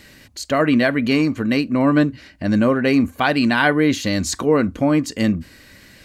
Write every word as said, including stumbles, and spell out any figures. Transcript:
starting every game for Nate Norman and the Notre Dame Fighting Irish and scoring points in